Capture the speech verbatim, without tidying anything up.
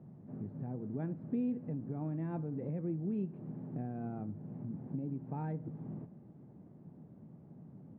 You start with one speed and growing up every week, uh, maybe five